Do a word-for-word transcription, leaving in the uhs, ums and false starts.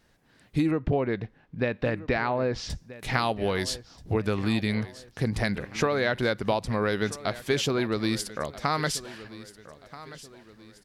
He reported that the Dallas Cowboys were the leading contender. Shortly after that, the Baltimore Ravens officially released Earl Thomas.